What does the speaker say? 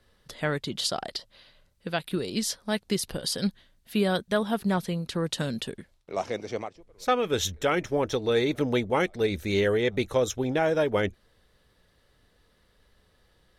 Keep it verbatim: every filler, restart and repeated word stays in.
heritage site. Evacuees, like this person, fear they'll have nothing to return to. Some of us don't want to leave, and we won't leave the area because we know they won't